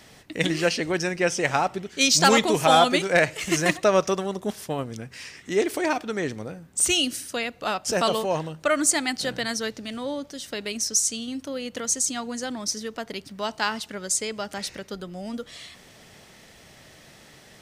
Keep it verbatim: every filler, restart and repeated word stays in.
Ele já chegou dizendo que ia ser rápido, e estava muito com rápido. Fome. É, dizendo que estava todo mundo com fome, né? E ele foi rápido mesmo, né? Sim, foi. De certa falou, forma. Pronunciamento de é. apenas oito minutos, foi bem sucinto e trouxe, sim, alguns anúncios, viu, Patrick? Boa tarde para você, boa tarde para todo mundo.